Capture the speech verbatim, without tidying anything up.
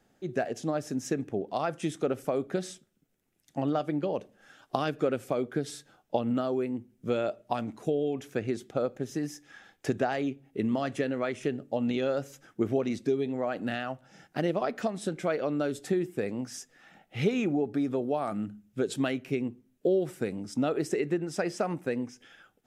That it's nice and simple. I've just got to focus on loving God. I've got to focus on knowing that I'm called for his purposes today in my generation on the earth with what he's doing right now. And if I concentrate on those two things, he will be the one that's making all things. Notice that it didn't say some things,